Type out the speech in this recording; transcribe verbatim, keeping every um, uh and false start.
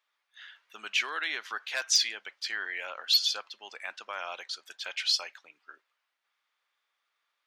The majority of Rickettsia bacteria are susceptible to antibiotics of the tetracycline group.